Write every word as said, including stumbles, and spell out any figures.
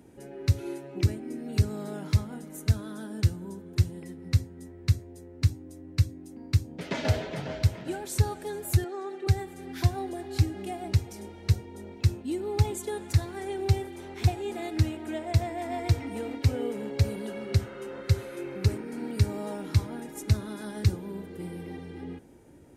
When your heart's not open, you're so consumed with how much you get. You waste your time with hate and regret. You're broken when your heart's not open.